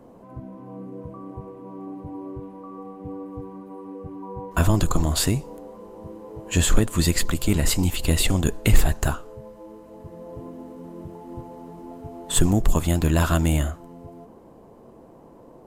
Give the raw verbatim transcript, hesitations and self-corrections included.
Avant de commencer, je souhaite vous expliquer la signification de Ephata. Ce mot provient de l'araméen